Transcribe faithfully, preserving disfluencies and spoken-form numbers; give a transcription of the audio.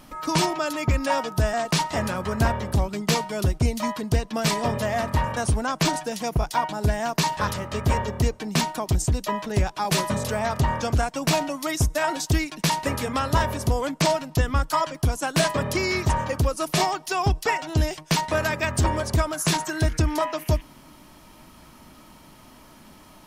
Cool, my nigga, never that. And I will not be calling your girl again, you can bet money on that. That's when I pushed the heifer out my lap. I had to get the dip and he caught me slipping, player, I wasn't strapped. Jumped out the window, raced down the street, thinking my life is more important than my car because I left my keys. It was a four-door Bentley, but I got too much common sense to let the motherfucker